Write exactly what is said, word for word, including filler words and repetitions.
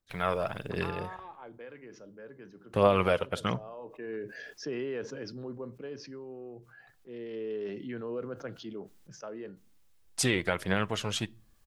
Nada, eh, Ah, albergues, albergues. Yo creo que todo es lo que más ha albergues, ¿no? pasado, que sí, es, es muy buen precio, eh, y uno duerme tranquilo, está bien. Sí, que al final pues son sitios.